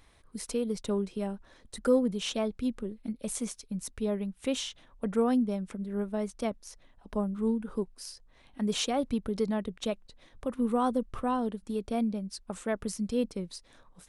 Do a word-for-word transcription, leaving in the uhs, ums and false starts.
whose tale is told here, to go with the Shell people and assist in spearing fish or drawing them from the river's depths upon rude hooks. And the Shell people did not object, but were rather proud of the attendance of representatives of